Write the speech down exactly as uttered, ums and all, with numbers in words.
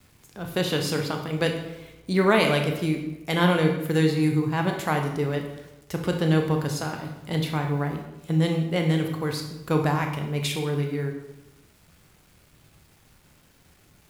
officious or something. But you're right. Like if you, and I don't know, for those of you who haven't tried to do it, to put the notebook aside and try to write. And then, and then of course, go back and make sure that you're